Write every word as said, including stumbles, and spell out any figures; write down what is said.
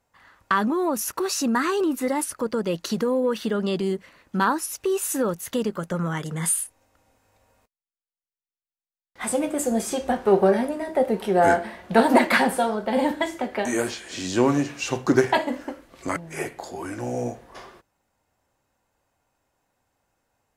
顎を少し前にずらすことで気道を広げるマウスピースをつけることもあります。初めてその シーパップ をご覧になった時はどんな感想を持たれましたか？いや、非常にショックでえこういうのを